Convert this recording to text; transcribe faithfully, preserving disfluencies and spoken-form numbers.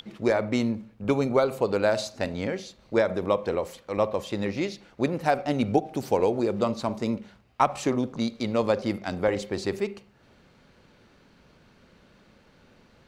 We have been doing well for the last ten years. We have developed a lot, of, a lot of synergies. We didn't have any book to follow. We have done something absolutely innovative and very specific.